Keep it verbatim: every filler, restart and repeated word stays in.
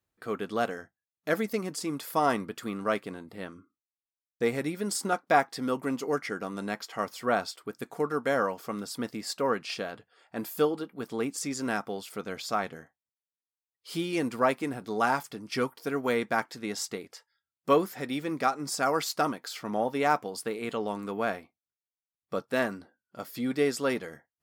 coded letter. Everything had seemed fine between Riken and him. They had even snuck back to Milgren's orchard on the next Hearth's Rest with the quarter barrel from the smithy's storage shed and filled it with late-season apples for their cider. He and Riken had laughed and joked their way back to the estate. Both had even gotten sour stomachs from all the apples they ate along the way. But then, a few days later,